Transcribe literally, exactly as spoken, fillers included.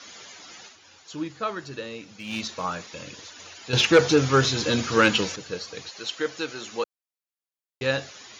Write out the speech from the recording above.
So we've covered today these five things. Descriptive versus inferential statistics. Descriptive is what you get.